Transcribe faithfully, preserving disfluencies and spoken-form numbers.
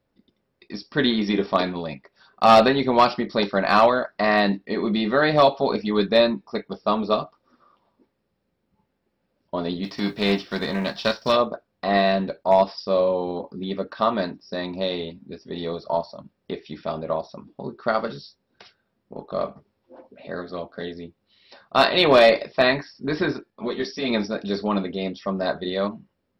is pretty easy to find the link. Uh, then you can watch me play for an hour, and it would be very helpful if you would then click the thumbs up on the YouTube page for the Internet Chess Club, and also leave a comment saying, hey, this video is awesome, if you found it awesome. Holy crap, I just woke up. My hair was all crazy. Uh, anyway, thanks. This is, what you're seeing is just one of the games from that video.